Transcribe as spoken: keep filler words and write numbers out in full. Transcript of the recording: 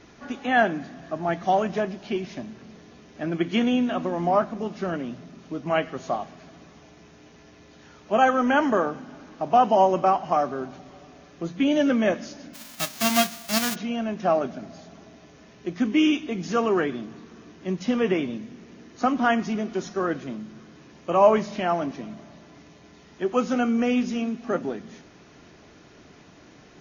At the end of my college education and the beginning of a remarkable journey with Microsoft. What I remember above all about Harvard was being in the midst of so much energy and intelligence. It could be exhilarating, intimidating, sometimes even discouraging, but always challenging. It was an amazing privilege.